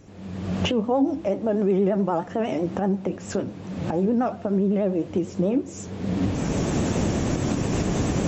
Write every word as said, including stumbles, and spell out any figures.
To whom Edmund William Barker and Tan Teck Soon. Are you not familiar with these names?